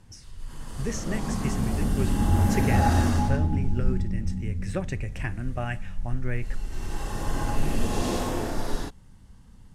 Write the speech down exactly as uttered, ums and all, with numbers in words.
This next piece of music was once again firmly loaded into the Exotica canon by Andrei